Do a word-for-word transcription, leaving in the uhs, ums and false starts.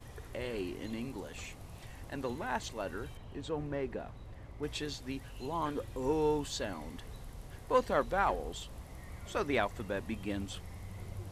A in English. And the last letter is omega, which is the long O sound. Both are vowels, so the alphabet begins